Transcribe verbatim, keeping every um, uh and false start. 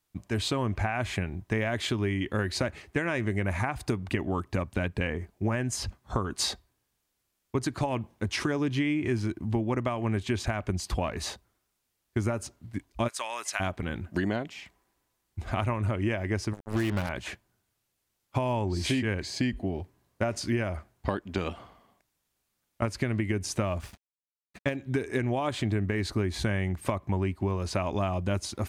they're so impassioned. They actually are excited. They're not even going to have to get worked up that day. Wentz hurts. What's it called? A trilogy? Is it, but what about when it just happens twice? Because that's that's all that's happening. Rematch? I don't know. Yeah, I guess a rematch. Holy Se- shit. Sequel. That's, yeah. Part duh. That's going to be good stuff. And the, in Washington basically saying fuck Malik Willis out loud. That's a